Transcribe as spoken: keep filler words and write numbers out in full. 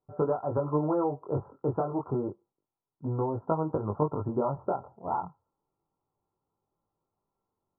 Esto ya es algo nuevo, es, es algo que no estaba entre nosotros y ya va a estar. Wow.